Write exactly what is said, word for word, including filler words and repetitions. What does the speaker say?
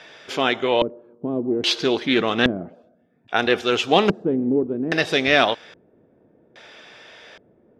Glorify God while we're still here on earth. And if there's one thing more than anything else